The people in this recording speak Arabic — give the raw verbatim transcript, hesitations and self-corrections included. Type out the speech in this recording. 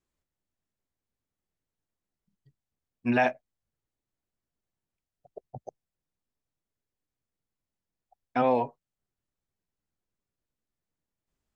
لا. اه.